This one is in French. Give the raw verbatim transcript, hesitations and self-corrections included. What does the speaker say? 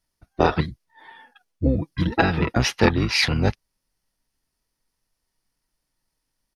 Paris, où il avait installé son atelier.